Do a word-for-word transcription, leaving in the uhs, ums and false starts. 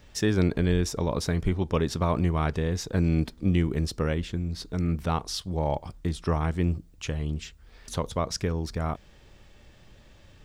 And, and it is a lot of the same people, but it's about new ideas and new inspirations, and that's what is driving change. Talked about skills gap.